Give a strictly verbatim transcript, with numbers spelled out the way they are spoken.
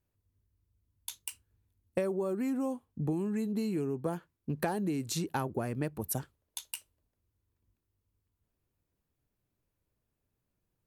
Ẹ̀wọ̀ rírò bụ nri ndị Yoruba nke a na-eji agwa emepụta.